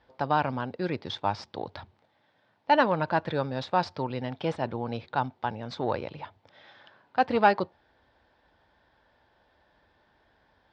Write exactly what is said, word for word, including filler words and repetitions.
varman yritysvastuuta. Tänä vuonna Katri on myös vastuullinen kesäduuni-kampanjan suojelija. Katri vaikuttaa